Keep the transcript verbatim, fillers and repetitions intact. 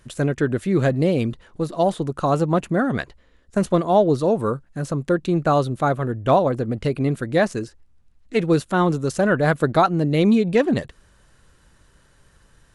Senator Defew had named was also the cause of much merriment, since when all was over and some thirteen thousand five hundred dollars had been taken in for guesses, it was found that the senator had forgotten the name he had given it.